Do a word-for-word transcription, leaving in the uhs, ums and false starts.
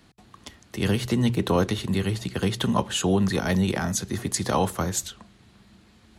Die Richtlinie geht deutlich in die richtige Richtung, obschon sie einige ernste Defizite aufweist.